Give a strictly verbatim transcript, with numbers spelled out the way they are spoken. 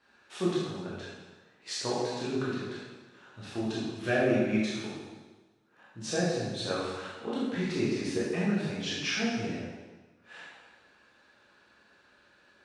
front upon it, he stopped to look at it, and thought it very beautiful, and said to himself, what a pity it is that anything should tread here.